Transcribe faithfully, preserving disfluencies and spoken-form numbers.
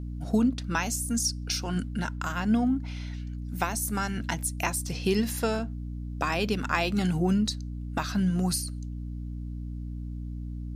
Hund meistens schon eine Ahnung, was man als erste Hilfe bei dem eigenen Hund machen muss.